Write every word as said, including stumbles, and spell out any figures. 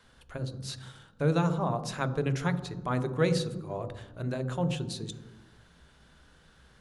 presence, though their hearts had been attracted by the grace of God and their consciences